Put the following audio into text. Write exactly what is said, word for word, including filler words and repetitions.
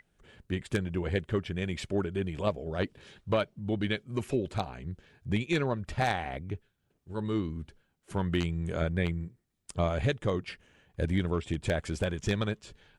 be extended to a head coach in any sport at any level, right? But will be the full time. The interim tag removed from being uh, named uh, head coach at the University of Texas, that it's imminent.